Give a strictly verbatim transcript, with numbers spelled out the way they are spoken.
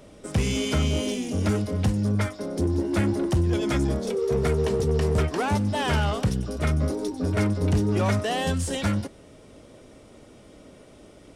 Right now, you're dancing.